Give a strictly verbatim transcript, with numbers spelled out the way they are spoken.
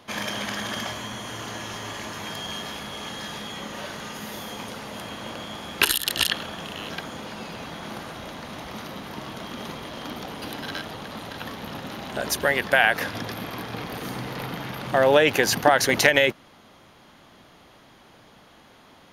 Let's bring it back. Our lake is approximately ten acres.